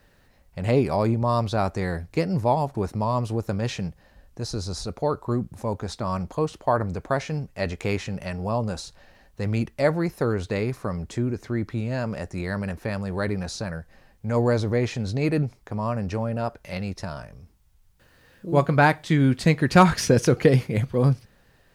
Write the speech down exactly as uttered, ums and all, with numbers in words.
And hey, all you moms out there, get involved with Moms with a Mission. This is a support group focused on postpartum depression, education, and wellness. They meet every Thursday from two to three p m at the Airmen and Family Readiness Center. No reservations needed. Come on and join up anytime. Welcome back to Tinker Talks. That's okay, April.